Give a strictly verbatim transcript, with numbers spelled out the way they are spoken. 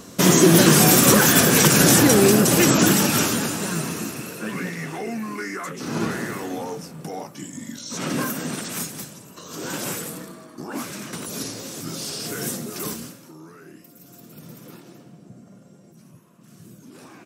Leave only a trail of bodies. Run. The scent of